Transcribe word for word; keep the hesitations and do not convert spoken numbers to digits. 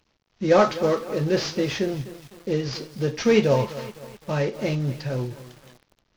The artwork in this station is "The Trade-Off" by Eng Tow.